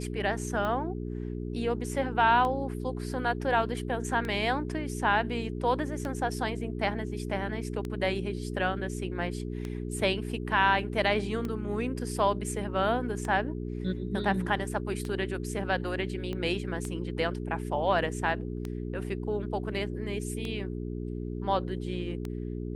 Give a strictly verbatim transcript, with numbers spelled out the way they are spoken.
respiração e observar o fluxo natural dos pensamentos, sabe? E todas as sensações internas e externas que eu puder ir registrando, assim, mas sem ficar interagindo muito, só observando, sabe? Uhum. Tentar ficar nessa postura de observadora de mim mesma, assim, de dentro pra fora, sabe? Eu fico um pouco ne- nesse modo de